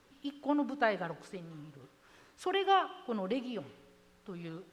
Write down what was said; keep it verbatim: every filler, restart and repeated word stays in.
いっこの部隊がろくせんにんいる。それがこのレギオンという